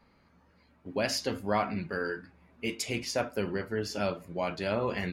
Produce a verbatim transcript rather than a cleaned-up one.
West of Rottenburg, it takes up the rivers of Wadoux and